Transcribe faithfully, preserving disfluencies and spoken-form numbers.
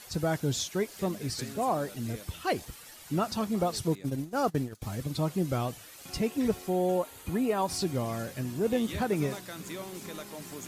tobacco straight from a cigar in their pipe. I'm not talking about smoking the nub in your pipe. I'm talking about taking the full three-ounce cigar and ribbon cutting it